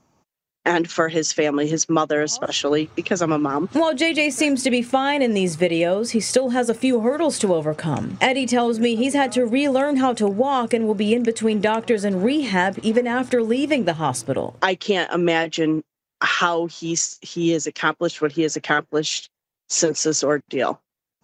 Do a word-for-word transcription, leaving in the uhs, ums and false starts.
and for his family, his mother especially, because I'm a mom. While J J seems to be fine in these videos, he still has a few hurdles to overcome. Eddie tells me he's had to relearn how to walk and will be in between doctors and rehab even after leaving the hospital. I can't imagine how he's, he has accomplished what he has accomplished since this ordeal.